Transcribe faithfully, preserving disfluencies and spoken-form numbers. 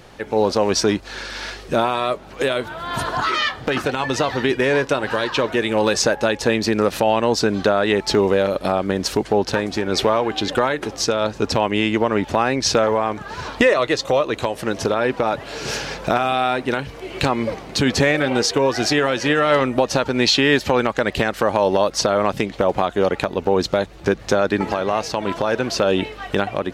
Netball has obviously uh, you know, beef the numbers up a bit there. They've done a great job getting all their Saturday teams into the finals, and uh, yeah, two of our uh, men's football teams in as well, which is great. It's uh, the time of year you want to be playing. So um, yeah, I guess quietly confident today, but uh, you know, come two ten and the scores are zero zero, and what's happened this year is probably not going to count for a whole lot. So, and I think Bell Parker got a couple of boys back that uh, didn't play last time we played them. So you know, I'd